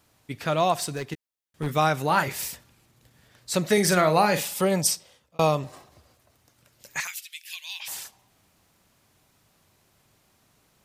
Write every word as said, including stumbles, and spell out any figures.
be cut off so they can revive life. Some things in our life, friends, um, have to be cut off.